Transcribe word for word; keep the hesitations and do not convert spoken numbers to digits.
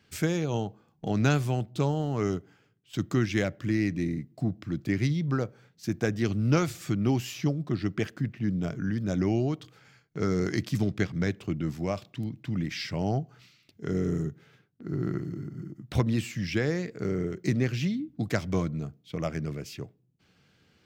fait en, en inventant euh, ce que j'ai appelé des couples terribles, c'est-à-dire neuf notions que je percute l'une à, l'une à l'autre euh, et qui vont permettre de voir tous les champs. Euh, euh, premier sujet, euh, énergie ou carbone sur la rénovation ?